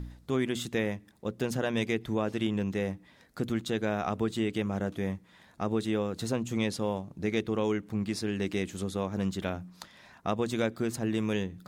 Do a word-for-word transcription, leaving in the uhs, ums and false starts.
또 이르시되 어떤 사람에게 두 아들이 있는데 그 둘째가 아버지에게 말하되 아버지여 재산 중에서 내게 돌아올 분깃을 내게 주소서 하는지라 아버지가 그 살림을